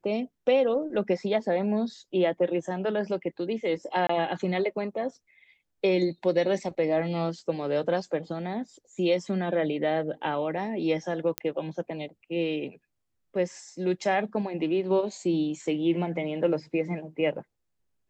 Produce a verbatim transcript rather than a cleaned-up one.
parte, pero lo que sí ya sabemos, y aterrizándolo es lo que tú dices, a, a final de cuentas, el poder desapegarnos como de otras personas sí es una realidad ahora y es algo que vamos a tener que, pues, luchar como individuos y seguir manteniendo los pies en la tierra.